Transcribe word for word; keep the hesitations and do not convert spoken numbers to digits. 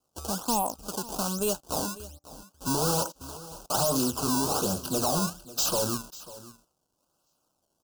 Jaha, på ditt samvete. Nej, här är ju kommunicering med dem som